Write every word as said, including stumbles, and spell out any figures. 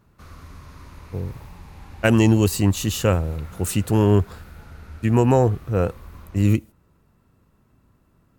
Bon. Amenez-nous aussi une chicha. Profitons du moment. Euh, et